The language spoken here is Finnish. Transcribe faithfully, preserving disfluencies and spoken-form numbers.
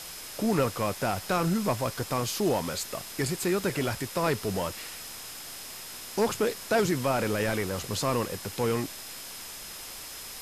kuunnelkaa tää, tää on hyvä vaikka tää on Suomesta. Ja sit se jotenkin lähti taipumaan. Onks me täysin väärillä jäljillä, jos mä sanon, että toi on